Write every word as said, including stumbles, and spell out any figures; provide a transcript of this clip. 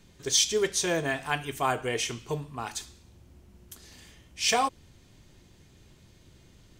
the Stuart Turner anti-vibration pump mat. Xiaomi